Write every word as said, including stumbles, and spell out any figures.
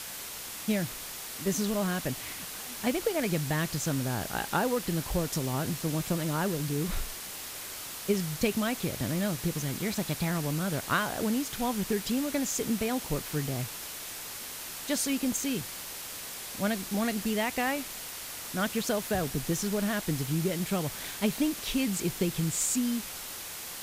Here, this is what'll happen. I think we gotta get back to some of that. I, I worked in the courts a lot, and for one, something I will do is take my kid. And I know people say, you're such a terrible mother. I, when he's twelve or thirteen, we're gonna sit in bail court for a day. Just so you can see. Wanna, wanna be that guy? Knock yourself out, but this is what happens if you get in trouble. I think kids, if they can see